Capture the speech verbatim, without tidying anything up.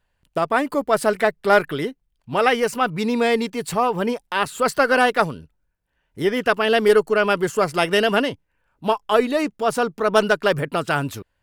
तपाईँको पसलका क्लर्कले मलाई यसमा विनिमय नीति छ भनी आश्वस्त गराएका हुन्। यदि तपाईँलाई मेरो कुरामा विश्वास लाग्दैन भने म अहिल्यै पसल प्रबन्धकलाई भेट्न चाहन्छु।